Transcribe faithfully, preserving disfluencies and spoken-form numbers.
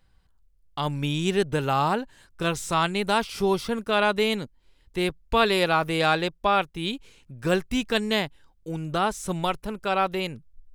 अमीर दलाल करसाने दा शोशण करा दे न ते भले इरादे आह्‌ले भारती गलती कन्नै उं'दा समर्थन करा दे न।